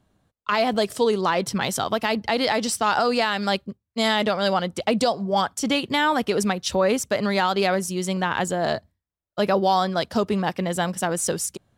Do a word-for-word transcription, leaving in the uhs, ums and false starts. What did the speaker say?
I had like fully lied to myself. Like I, I did, I just thought, oh yeah, I'm like, nah, I don't really want to, I don't want to date now. Like it was my choice. But in reality, I was using that as a, like a wall and like coping mechanism because I was so scared.